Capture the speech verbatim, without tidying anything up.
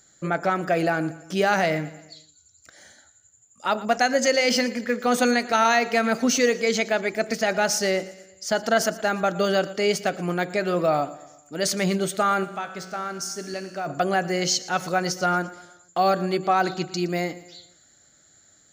मकाम का ऐलान किया है। आपको बताते चले एशियन क्रिकेट काउंसिल ने कहा है कि हमें खुशी हो कि एशिया कप इकतीस अगस्त से सत्रह सितंबर दो हज़ार तेईस तक मुनक्किद होगा और इसमें हिंदुस्तान, पाकिस्तान, श्रीलंका, बांग्लादेश, अफ़गानिस्तान और नेपाल की टीमें